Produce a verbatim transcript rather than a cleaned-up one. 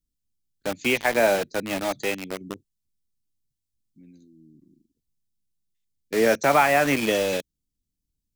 كان في حاجة تانية، نوع تاني برضو من ال... هي تبع يعني